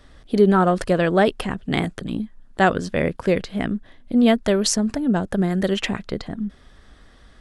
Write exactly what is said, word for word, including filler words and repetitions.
He did not altogether like Captain Anthony. That was very clear to him, and yet there was something about the man that attracted him.